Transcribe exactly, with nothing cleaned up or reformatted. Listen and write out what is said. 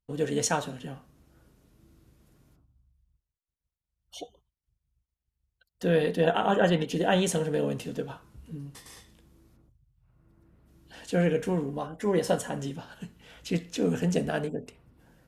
我就直接下去了。这样，对对，而而且你直接按一层是没有问题的，对吧？嗯，就是个侏儒嘛，侏儒也算残疾吧？其实就很简单的一个点。